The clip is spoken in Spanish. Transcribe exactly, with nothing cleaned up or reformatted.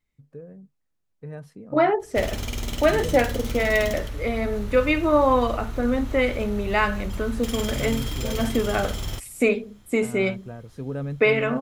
¿Ustedes es así o no? Puede ser, puede ser porque em, yo vivo actualmente en Milán, entonces un- es ¿En una Italia? ciudad, sí, sí, Ah, sí, claro, seguramente pero allá